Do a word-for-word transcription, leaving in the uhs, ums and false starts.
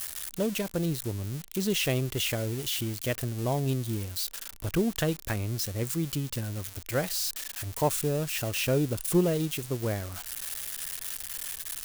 No Japanese woman is ashamed to show that she is getting along in years, but all take pains that every detail of the dress and coiffure shall show the full age of the wearer.